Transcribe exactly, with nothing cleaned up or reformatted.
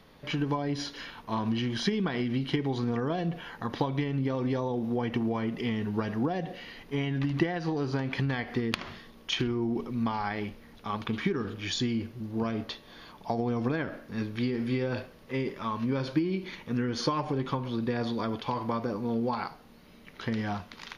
device. Um, as you can see, my A V cables on the other end are plugged in, yellow yellow, white to white, and red to red, and the Dazzle is then connected to my um, computer, as you see right all the way over there. It's via via a um, U S B, and there is software that comes with the Dazzle. I will talk about that in a little while. Okay. Uh,